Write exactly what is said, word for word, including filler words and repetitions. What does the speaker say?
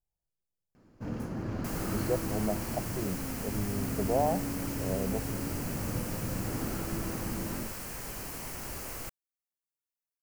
بالظبط، هما حاجتين: الطباعة آه، بسيطة.